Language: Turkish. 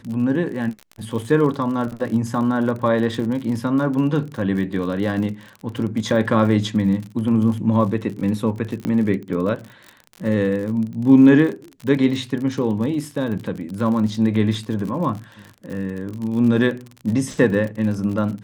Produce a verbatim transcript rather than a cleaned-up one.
bunları yani sosyal ortamlarda insanlarla paylaşabilmek, insanlar bunu da talep ediyorlar. Yani oturup bir çay kahve içmeni, uzun uzun muhabbet etmeni, sohbet etmeni bekliyorlar. Ee, bunları da geliştirmiş olmayı isterdim tabii. Zaman içinde geliştirdim ama e, bunları lisede en azından